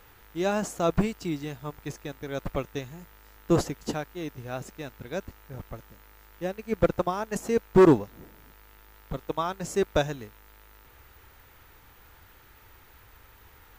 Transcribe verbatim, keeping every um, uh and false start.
यह सभी चीज़ें हम किसके अंतर्गत पढ़ते हैं? तो शिक्षा के इतिहास के अंतर्गत पढ़ते हैं। यानी कि वर्तमान से पूर्व, वर्तमान से पहले